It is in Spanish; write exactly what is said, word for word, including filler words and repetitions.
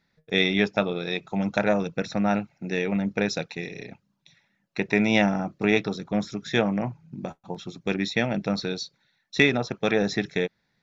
Eh, yo he estado de- como encargado de personal de una empresa que, que tenía proyectos de construcción, ¿no? Bajo su supervisión. Entonces, sí, no se podría decir que